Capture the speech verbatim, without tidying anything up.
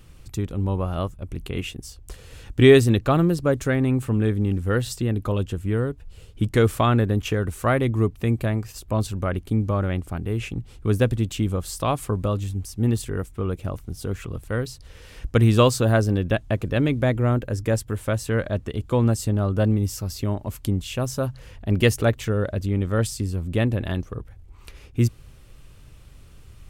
Institute on Mobile Health Applications. Brio is an economist by training from Leuven University and the College of Europe. He co-founded and chaired the Friday Group think tank sponsored by the King Boudewijn Foundation. He was Deputy Chief of Staff for Belgium's Minister of Public Health and Social Affairs. But he also has an ad- academic background as guest professor at the École Nationale d'Administration of Kinshasa and guest lecturer at the universities of Ghent and Antwerp. He's